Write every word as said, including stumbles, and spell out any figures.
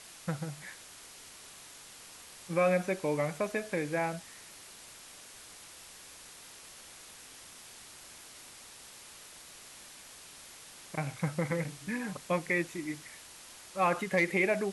Vâng, em sẽ cố gắng sắp xếp thời gian. Ok chị. Ờ, chị thấy thế là đủ